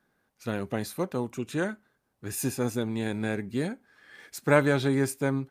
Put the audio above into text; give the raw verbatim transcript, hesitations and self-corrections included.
Znają Państwo to uczucie? Wysysa ze mnie energię, sprawia, że jestem